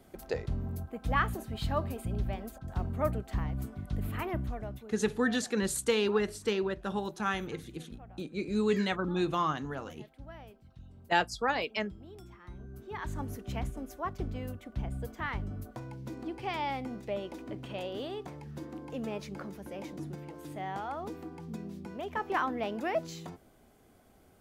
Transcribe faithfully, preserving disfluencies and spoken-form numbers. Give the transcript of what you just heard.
Update. The glasses we showcase in events are prototypes. The final product. Because if we're just going to stay with, stay with the whole time, if, if you, you would never move on, really. That's right. And meantime, here are some suggestions what to do to pass the time. You can bake a cake, imagine conversations with yourself, make up your own language,